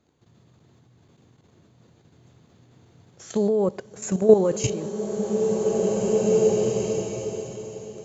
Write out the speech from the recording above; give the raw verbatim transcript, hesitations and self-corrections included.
слот сволочи